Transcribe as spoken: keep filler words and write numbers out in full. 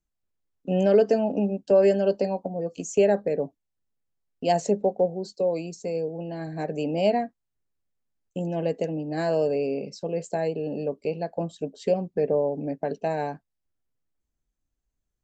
No lo tengo, todavía no lo tengo como yo quisiera, pero y hace poco justo hice una jardinera y no le he terminado de, solo está en lo que es la construcción, pero me falta